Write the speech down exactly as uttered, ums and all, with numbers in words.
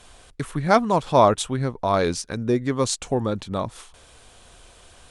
If we have not hearts, we have eyes, and they give us torment enough.